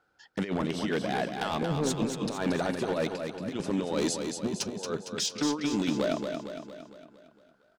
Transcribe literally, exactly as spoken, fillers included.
and they want to hear that. Um, so, so Diamond, I feel like Beautiful Noise will tour extremely well.